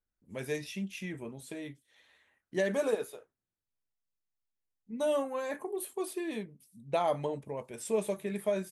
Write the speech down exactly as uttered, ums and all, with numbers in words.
Mas é instintivo, eu não sei. E aí, beleza. Não, é como se fosse dar a mão para uma pessoa, só que ele faz